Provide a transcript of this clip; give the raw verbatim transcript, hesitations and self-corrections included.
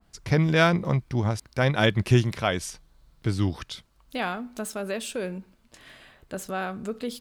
kennenlernen und du hast deinen alten Kirchenkreis besucht. Ja, das war sehr schön. Das war wirklich